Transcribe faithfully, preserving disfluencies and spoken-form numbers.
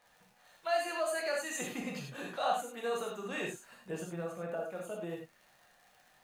Mas e você que assiste esse vídeo? Qual a sua opinião sobre tudo isso? Deixa sua opinião nos comentários, quero saber.